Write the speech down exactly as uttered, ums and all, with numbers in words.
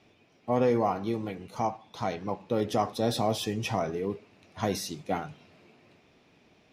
我哋還要明確題目對作者所選材料係時間